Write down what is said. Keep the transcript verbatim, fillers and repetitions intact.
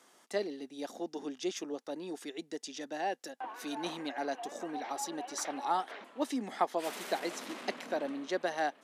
الذي يخوضه الجيش الوطني في عدة جبهات في نهم على تخوم العاصمة صنعاء وفي محافظة تعز في أكثر من جبهة